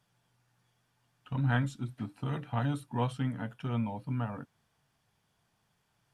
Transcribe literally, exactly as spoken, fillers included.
Tom Hanks is the third highest grossing actor in North America.